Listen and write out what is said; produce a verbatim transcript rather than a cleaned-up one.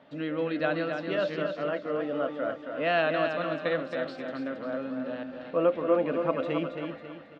Rolly Daniels? Yes, sir. I like Rolly on that track. Yeah, I know, it's one of my favourites actually. It turned out well. And, uh, well, look, we're going to get a cup of tea.